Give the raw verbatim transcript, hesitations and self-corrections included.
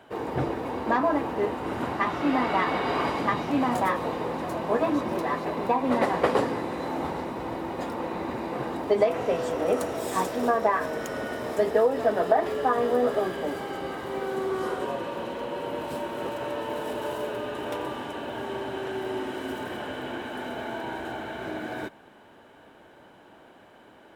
まもなく鹿島田、鹿島田、お出口は左側です。The next station is Hashimada. The doors on the left side will open.